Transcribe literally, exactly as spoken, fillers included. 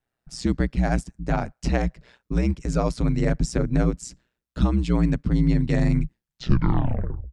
supercast dot tech. Link is also in the episode notes. Come join the premium gang today.